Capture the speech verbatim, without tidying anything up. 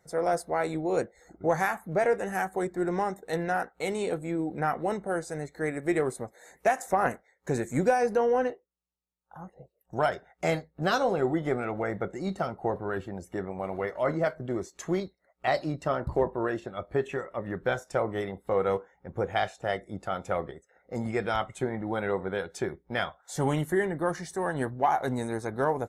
or less, why you would. We're half better than halfway through the month, and not any of you, not one person has created a video response. That's fine, because if you guys don't want it, I'll take it. Right. And not only are we giving it away, but the Eton Corporation is giving one away. All you have to do is tweet at Eton Corporation a picture of your best tailgating photo and put hashtag Eton Tailgates. And you get an opportunity to win it over there too. Now, so when if you're in the grocery store and you're and there's a girl with a